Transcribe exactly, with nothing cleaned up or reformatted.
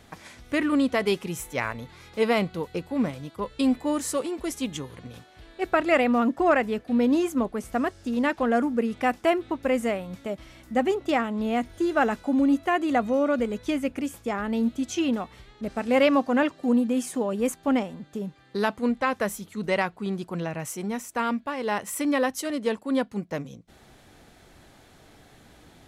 per l'unità dei cristiani, evento ecumenico in corso in questi giorni. E parleremo ancora di ecumenismo questa mattina con la rubrica Tempo Presente. Da venti anni è attiva la comunità di lavoro delle chiese cristiane in Ticino. Ne parleremo con alcuni dei suoi esponenti. La puntata si chiuderà quindi con la rassegna stampa e la segnalazione di alcuni appuntamenti.